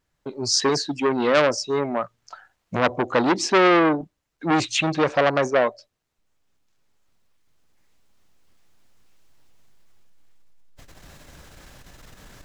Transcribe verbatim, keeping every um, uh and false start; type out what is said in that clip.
um senso de união, assim, uma, um apocalipse, ou o instinto ia falar mais alto?